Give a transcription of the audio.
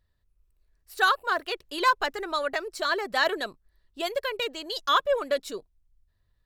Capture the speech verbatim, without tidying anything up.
Stock market ఇలా పతనమవ్వటం చాలా దారుణం. ఎందుకంటే దీన్ని ఆపి ఉండొచ్చు.